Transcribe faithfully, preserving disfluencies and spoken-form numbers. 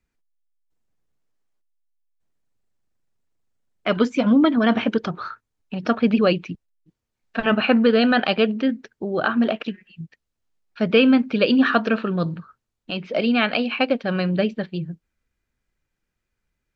آه، بصي عموما هو انا بحب الطبخ، يعني الطبخ دي هوايتي. فانا بحب دايما اجدد واعمل اكل جديد. فدايما تلاقيني حاضره في المطبخ، يعني تساليني عن اي حاجه تمام دايسه فيها.